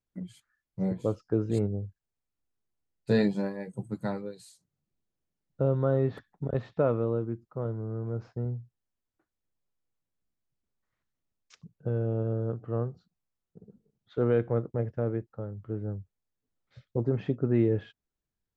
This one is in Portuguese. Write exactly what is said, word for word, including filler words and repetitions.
Pois, É pois. quase casino. Sim, já é complicado isso. A mais, mais estável é Bitcoin, mas mesmo assim. eh, pronto. Deixa eu ver como é, como é que está a Bitcoin, por exemplo. Últimos cinco dias.